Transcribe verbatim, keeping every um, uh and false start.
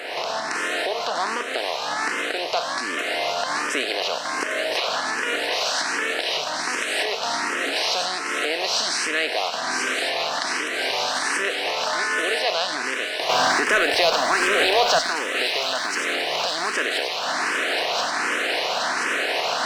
ほんと頑張ったね。ケンタッキー次行きましょう。で一緒に エムシー しないか。で俺じゃないよね。で多分違うと思う。これイモチャとレテンだと思う。イモチャでしょ。